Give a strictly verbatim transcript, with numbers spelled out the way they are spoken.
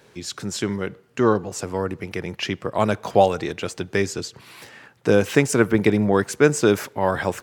these consumer durables have already been getting cheaper on a quality-adjusted basis. The things that have been getting more expensive are health